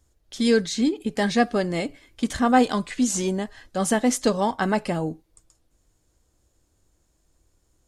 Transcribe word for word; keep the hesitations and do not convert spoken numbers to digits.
Kyoji est un Japonais qui travaille en cuisine dans un restaurant à Macao.